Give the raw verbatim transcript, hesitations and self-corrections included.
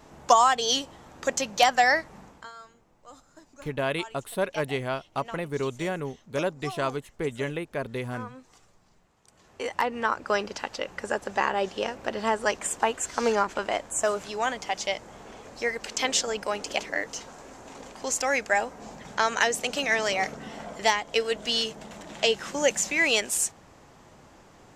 body put together. ਖਿਡਾਰੀ ਅਕਸਰ ਅਜਿਹਾ ਆਪਣੇ ਵਿਰੋਧੀਆਂ ਨੂੰ ਗਲਤ ਦਿਸ਼ਾ ਵਿੱਚ ਭੇਜਣ ਲਈ ਕਰਦੇ ਹਨ। I'm not going to touch it because that's a bad idea, but it has like spikes coming off of it. So if you want to touch it, you're potentially going to get hurt. Cool story, bro. Um, I was thinking earlier that it would be a cool experience.